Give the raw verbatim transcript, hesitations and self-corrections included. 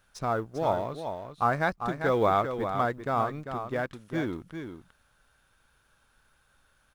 I was, I had to go out with my gun to get food.